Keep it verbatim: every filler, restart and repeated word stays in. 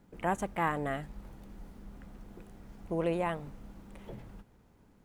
ราชการนะรู้หรือยัง